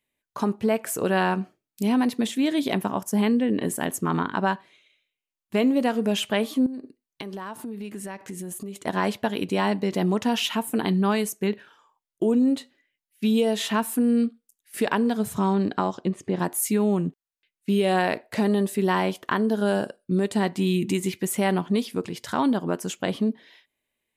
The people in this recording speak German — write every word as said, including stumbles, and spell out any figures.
komplex oder ja manchmal schwierig einfach auch zu handeln ist als Mama. Aber wenn wir darüber sprechen, entlarven wir, wie gesagt, dieses nicht erreichbare Idealbild der Mutter, schaffen ein neues Bild und wir schaffen für andere Frauen auch Inspiration. Wir können vielleicht andere Mütter, die, die sich bisher noch nicht wirklich trauen, darüber zu sprechen,